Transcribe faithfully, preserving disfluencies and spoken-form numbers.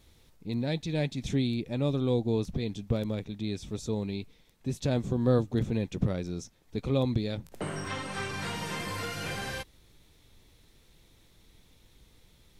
In nineteen ninety-three, another logo was painted by Michael Diaz for Sony, this time for Merv Griffin Enterprises, the Columbia.